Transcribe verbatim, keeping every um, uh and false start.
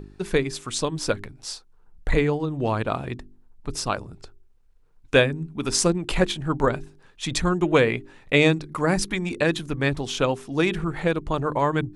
the face for some seconds, pale and wide-eyed, but silent. Then, with a sudden catch in her breath, she turned away and, grasping the edge of the mantel shelf, laid her head upon her arm and